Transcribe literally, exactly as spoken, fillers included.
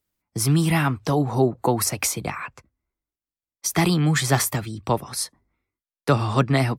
Zmírám touhou kousek si dát. Starý muž zastaví povoz. Toho hodného